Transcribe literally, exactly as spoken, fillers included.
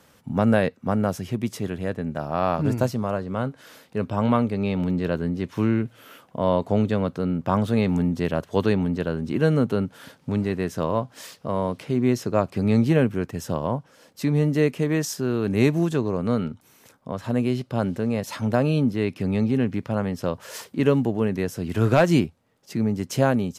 만나 만나서 협의체를 해야 된다. 그래서 음. 다시 말하지만 이런 방망 경영의 문제라든지 불 어, 공정 어떤 방송의 문제라 보도의 문제라든지 이런 어떤 문제에 대해서 어, 케이비에스가 경영진을 비롯해서 지금 현재 케이비에스 내부적으로는 어, 사내 게시판 등에 상당히 이제 경영진을 비판하면서 이런 부분에 대해서 여러 가지 지금 이제 제안이